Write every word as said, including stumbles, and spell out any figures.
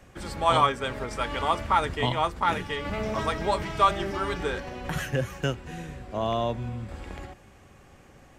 It's just my oh. eyes then for a second. I was panicking. Oh. I was panicking. I was like, what have you done? You've ruined it. um.